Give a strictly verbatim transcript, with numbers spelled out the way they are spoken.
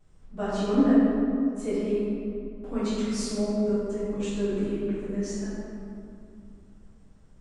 But yonder, said he, pointing to a small building which stood leaning from the distance,